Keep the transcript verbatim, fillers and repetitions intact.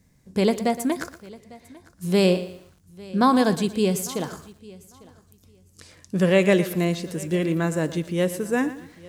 מטפלת בעצמך? ומה אומר ה-ג'י פי אס שלך? ורגע לפני שתסביר לי מה זה ה-ג'י פי אס הזה,